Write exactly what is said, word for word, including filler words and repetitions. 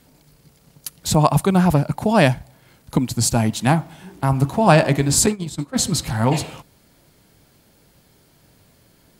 So I'm going to have a, a choir come to the stage now, and the choir are going to sing you some Christmas carols